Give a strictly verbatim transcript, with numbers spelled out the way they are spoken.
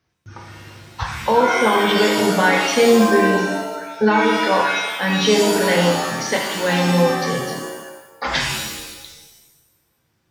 All songs written by Tim Booth, Larry Goff and Jim Glade, except where noted.